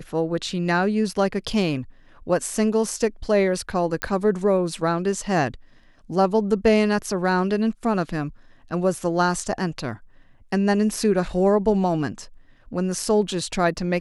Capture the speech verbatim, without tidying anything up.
rifle, which he now used like a cane, what single-stick players call the covered rose round his head, leveled the bayonets around and in front of him, and was the last to enter. And then ensued a horrible moment, when the soldiers tried to make